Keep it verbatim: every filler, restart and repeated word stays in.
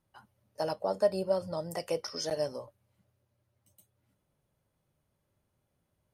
De la qual deriva el nom d'aquest rosegador.